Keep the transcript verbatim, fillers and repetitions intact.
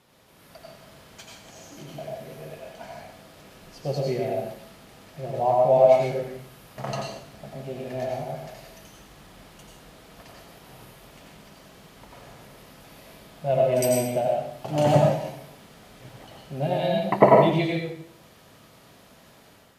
It's supposed to be a, like a lock washer. I can get it out. That'll be underneath that. And then, I need you